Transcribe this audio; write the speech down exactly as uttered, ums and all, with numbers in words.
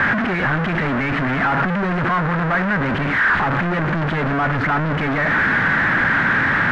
हल्की कहीं देख लें, आप पी डी आई के फॉर्म फोटो बाइज ना देखें, आप पी एल पी के, जमात इस्लामी के या